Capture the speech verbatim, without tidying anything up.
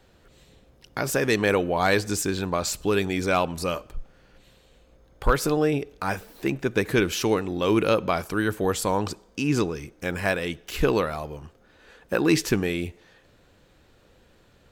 I say they made a wise decision by splitting these albums up. Personally, I think that they could have shortened Load Up by three or four songs easily and had a killer album, at least to me.